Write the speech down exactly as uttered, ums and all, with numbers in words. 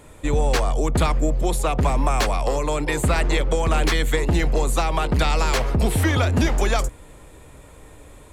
Yoa, utakupusa pamawa olondezaje bola ndeve nyimbo za matalawa kufila nyimbo ya